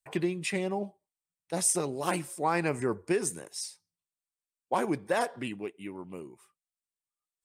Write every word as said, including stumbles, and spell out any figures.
marketing channel. That's the lifeline of your business. Why would that be what you remove?